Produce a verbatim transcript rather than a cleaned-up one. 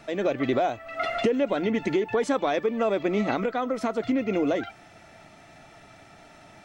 हैन घरपिटी बा त्यसले भन्ने बित्तिकै पैसा भए पनि नभए पनि हाम्रो काउन्टर साँचो किन दिनु उलाई